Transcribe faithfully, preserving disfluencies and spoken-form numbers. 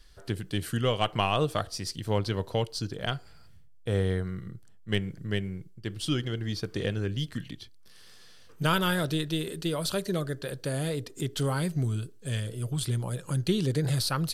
Det, det fylder ret meget faktisk, i forhold til, hvor kort tid det er. Øhm, men, men det betyder ikke nødvendigvis, at det andet er ligegyldigt. Nej, nej, og det, det, det er også rigtigt nok, at, at der er et, et drive mod øh, Jerusalem, og, og en del af den her samtale